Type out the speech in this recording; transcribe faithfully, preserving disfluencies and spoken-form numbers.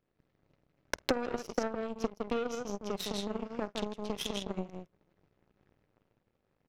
Кто исполнитель песен тишины, как не тишины?